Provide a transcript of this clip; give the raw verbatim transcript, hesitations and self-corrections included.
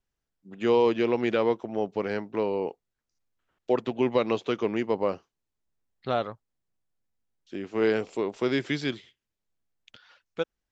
Yo, yo lo miraba como, por ejemplo, por tu culpa no estoy con mi papá. Claro. Sí, fue, fue, fue difícil.